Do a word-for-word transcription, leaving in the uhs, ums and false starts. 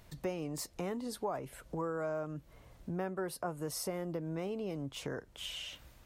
Baines and his wife were um, members of the Sandemanian Church.